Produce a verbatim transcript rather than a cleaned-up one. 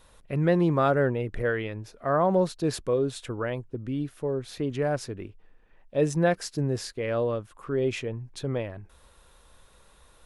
and many modern apiarians are almost disposed to rank the bee for sagacity as next in the scale of creation to man.